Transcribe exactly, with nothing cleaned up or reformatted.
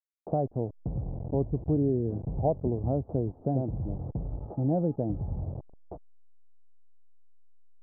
title, or to put a rótulo, how to say, stamp, and everything.